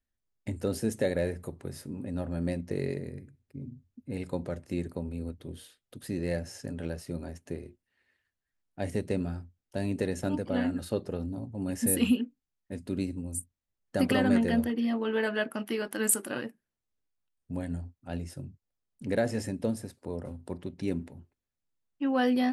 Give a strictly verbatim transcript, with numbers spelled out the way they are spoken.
Entonces te agradezco pues enormemente que- el compartir conmigo tus, tus ideas en relación a este, a este tema tan Sí, interesante para claro. nosotros, ¿no? Como es el, Sí, el turismo, sí, tan claro, me prometedor. encantaría volver a hablar contigo tal vez otra vez. Bueno, Alison, gracias entonces por, por tu tiempo. Igual ya.